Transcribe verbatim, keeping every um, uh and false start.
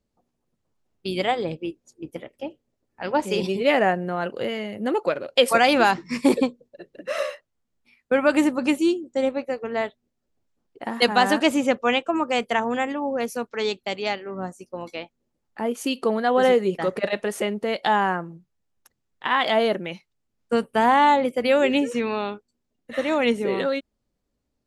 Vidrales, vit- vitral, ¿qué? Algo Eh, así. vidriera, no, algo, eh, no me acuerdo. Por Eso. ahí va. Pero porque sí, porque sí, estaría espectacular. De paso Ajá. que si se pone como que detrás una luz, eso proyectaría luz así como que Ay, sí, con una bola de disco lucecita. que represente a, a, a Hermes. Total, estaría buenísimo. Estaría Sería buenísimo.